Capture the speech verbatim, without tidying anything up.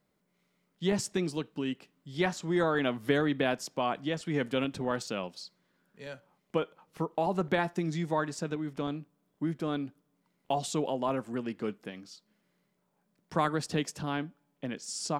Yes, things look bleak. Yes, we are in a very bad spot. Yes, we have done it to ourselves. Yeah. But for all the bad things you've already said that we've done, we've done also a lot of really good things. Progress takes time, and it sucks.